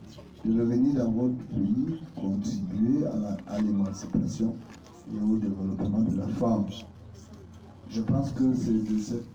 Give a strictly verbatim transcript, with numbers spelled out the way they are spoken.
de revenir dans votre pays, contribuer à, à l'émancipation et au développement de la femme. Je pense que c'est de cette